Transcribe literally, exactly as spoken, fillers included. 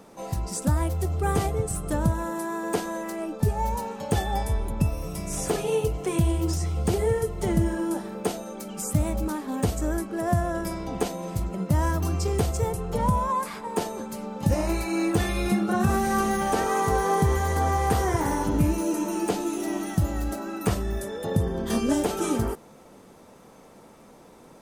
just like the brightest star, yeah. Sweet things you do set my heart to glow, and I want you to know they remind me I'm lucky.